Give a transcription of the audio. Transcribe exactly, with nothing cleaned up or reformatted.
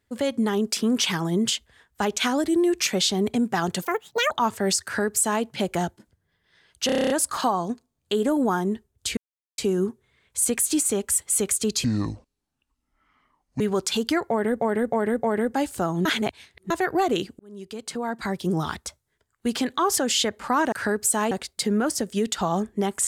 COVID nineteen challenge, Vitality Nutrition in Bountiful now offers curbside pickup. Just call eight oh one, two two, six six six two. We will take your order, order, order, order by phone and have it ready when you get to our parking lot. We can also ship product curbside to most of Utah next